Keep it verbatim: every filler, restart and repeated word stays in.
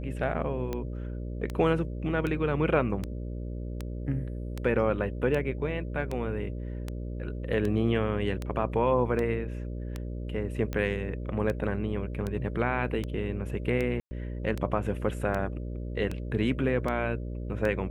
quizás, o es como una, una película muy random. Mm. Pero la historia que cuenta, como de el, el niño y el papá pobres, que siempre molestan al niño porque no tiene plata y que no sé qué. El papá se esfuerza el triple para, no sé,